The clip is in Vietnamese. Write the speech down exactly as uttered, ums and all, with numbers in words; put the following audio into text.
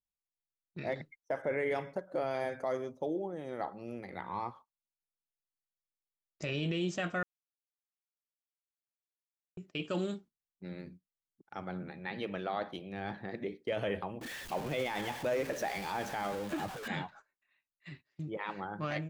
Ê, Ừ. Safari ông thích ờ, coi thú rộng này nọ. Thì đi safari thủy cung. Ừ. À, mình nãy giờ mình lo chuyện ờ, đi chơi, không không thấy ai nhắc tới khách sạn ở sao ở phương nào, Giam mà hay. Mà